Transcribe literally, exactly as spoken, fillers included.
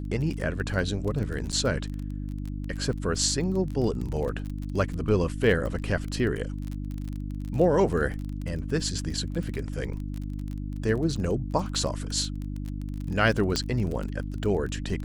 any advertising whatever in sight, except for a single bulletin board, like the bill of fare of a cafeteria. Moreover, and this is the significant thing, there was no box office. Neither was anyone at the door to take